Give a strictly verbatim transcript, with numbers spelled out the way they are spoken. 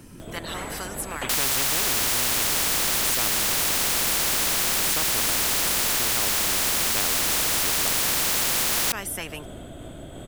than Whole Foods Market. Because you do some supplements to help you balance your blood. By saving